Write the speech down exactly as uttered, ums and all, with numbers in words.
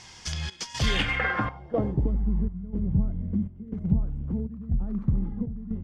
Gun busted with no heart. These kids' hearts coated in ice cream.